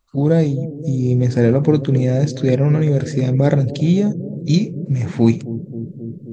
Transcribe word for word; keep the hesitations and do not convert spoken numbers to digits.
pura y, y me salió la oportunidad de estudiar en una universidad en Barranquilla y me fui.